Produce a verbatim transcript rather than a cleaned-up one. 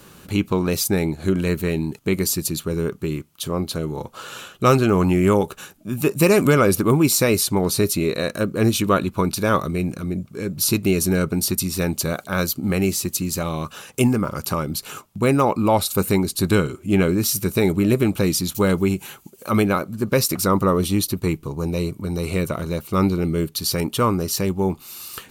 people listening who live in bigger cities, whether it be Toronto or London or New York, th- they don't realise that when we say small city, uh, and as you rightly pointed out, I mean, I mean, uh, Sydney is an urban city centre, as many cities are in the Maritimes. We're not lost for things to do. You know, this is the thing. We live in places where we, I mean, uh, the best example I was used to people when they when they hear that I left London and moved to Saint John, they say, well,